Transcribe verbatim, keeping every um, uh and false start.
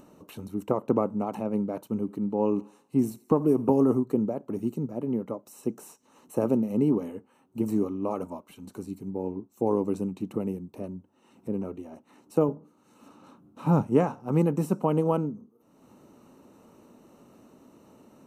options. We've talked about not having batsmen who can bowl. He's probably a bowler who can bat, but if he can bat in your top six, seven anywhere, it gives you a lot of options because he can bowl four overs in a T twenty and ten in an O D I. So, huh, yeah, I mean, a disappointing one.